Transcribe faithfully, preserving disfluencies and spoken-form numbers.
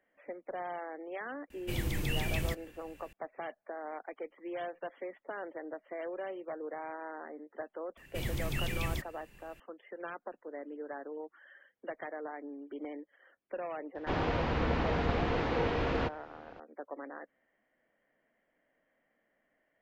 Sempre n'hi ha i ara, doncs, un cop passat uh, aquests dies de festa ens hem de seure i valorar entre tots què és allò que no ha acabat de funcionar per poder millorar-ho de cara a l'any vinent. Però en general de, de com ha anat.